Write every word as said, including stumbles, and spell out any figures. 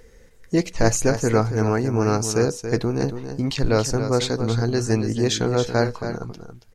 یک تسهیلات راهنمایی مناسب بدون اینکه لازم باشد محل زندگیشان را ترک کنند.